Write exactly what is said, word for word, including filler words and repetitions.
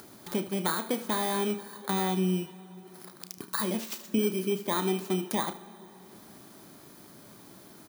für private Feiern, ähm, alles nur diesen Samen von Theater.